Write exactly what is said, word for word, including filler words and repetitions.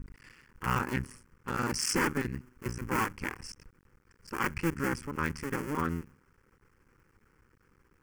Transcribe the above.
Uh, and uh, seven is the broadcast. So I P address one ninety-two dot one